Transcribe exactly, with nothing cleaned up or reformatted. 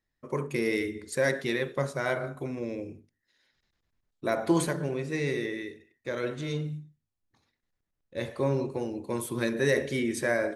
porque, o sea, quiere pasar como la tusa, como dice Karol G, es con, con, con su gente de aquí, o sea,